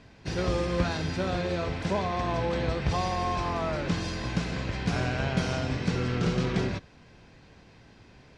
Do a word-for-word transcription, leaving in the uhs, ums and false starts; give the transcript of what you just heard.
To enter your four-wheel heart and to